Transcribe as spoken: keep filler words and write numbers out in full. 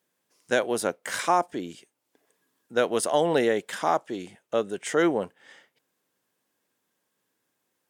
that was a copy, that was only a copy of the true one.